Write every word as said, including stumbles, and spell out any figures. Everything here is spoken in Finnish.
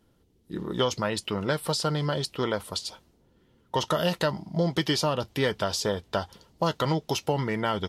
Jos mä istuin leffassa, niin mä istuin leffassa. Koska ehkä mun piti saada tietää se, että vaikka nukkus pommiin näytö